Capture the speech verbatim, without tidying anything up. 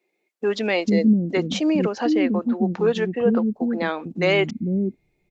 요즘에 이제 요즘에 내 이제 내 취미로 사실 이거 취미로 사실 누구 이거 보여줄 누구 필요도 보여줄 없고 필요도 그냥 없고 내 그냥 내